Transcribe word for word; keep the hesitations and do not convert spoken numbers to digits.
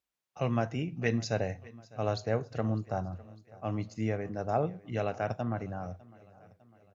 Al matí, vent serè; a les deu, tramuntana; al migdia, vent de dalt, i a la tarda, marinada.